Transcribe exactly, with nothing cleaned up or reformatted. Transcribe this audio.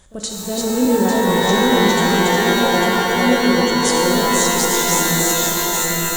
But then women are